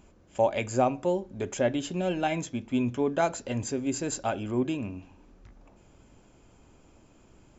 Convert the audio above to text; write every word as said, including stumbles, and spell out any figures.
For example, the traditional lines between products and services are eroding.